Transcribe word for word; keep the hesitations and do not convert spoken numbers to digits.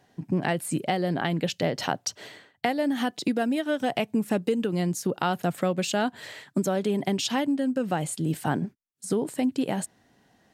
als sie Alan eingestellt hat. Alan hat über mehrere Ecken Verbindungen zu Arthur Frobisher und soll den entscheidenden Beweis liefern. So fängt die erste